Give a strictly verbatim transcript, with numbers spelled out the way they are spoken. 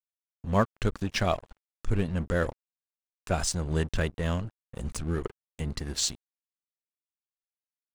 Mark took the child, put it in a barrel, fastened the lid tight down, and threw it into the sea.